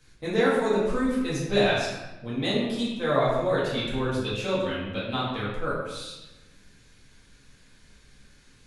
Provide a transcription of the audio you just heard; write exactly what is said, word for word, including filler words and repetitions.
And therefore the proof is best when men keep their authority towards the children, but not their purse.